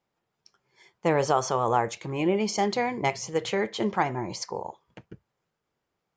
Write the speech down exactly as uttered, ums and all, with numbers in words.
There is also a large community center next to the church and primary school.